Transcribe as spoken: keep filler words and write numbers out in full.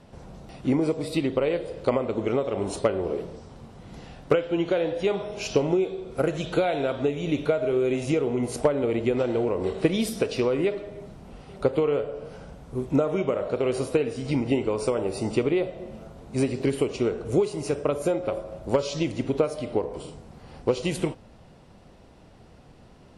И мы запустили проект «Команда губернатора. Муниципальный уровень». Проект уникален тем, что мы радикально обновили кадровые резервы муниципального и регионального уровня. триста человек, которые на выборах, которые состоялись в единый день голосования в сентябре, из этих трёхсот человек, восемьдесят процентов вошли в депутатский корпус, вошли в структуру.